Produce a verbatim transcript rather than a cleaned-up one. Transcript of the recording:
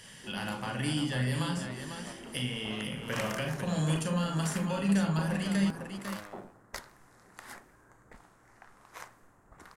a la parrilla y demás. Eh, pero acá es como mucho más, más simbólica, más rica y